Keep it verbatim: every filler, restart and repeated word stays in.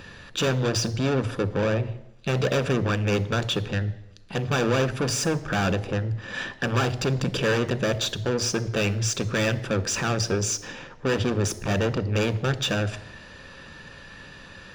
Jem was a beautiful boy, and everyone made much of him, and my wife was so proud of him, and liked him to carry the vegetables and things to grand folks' houses, where he was petted and made much of.